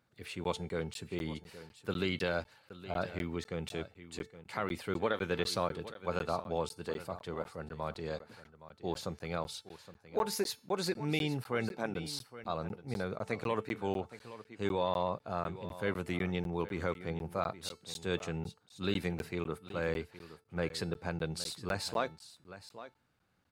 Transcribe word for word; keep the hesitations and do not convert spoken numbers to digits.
if she wasn't going to be the leader uh, who was going to, to carry through whatever they decided, whether that was the de facto referendum idea or something else. What does this? What does it mean for independence, Alan? You know, I think a lot of people who are um, in favour of the union will be hoping that Sturgeon leaving the field of play makes independence less likely.